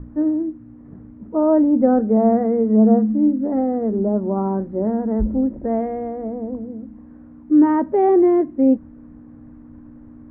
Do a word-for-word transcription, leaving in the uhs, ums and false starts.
Folie d'orgueil, je refusais le voir, je repoussais ma peine, c'est